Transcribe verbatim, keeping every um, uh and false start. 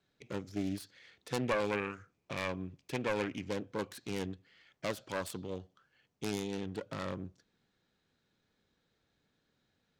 of these ten dollar um, ten dollar event books in as possible, and um,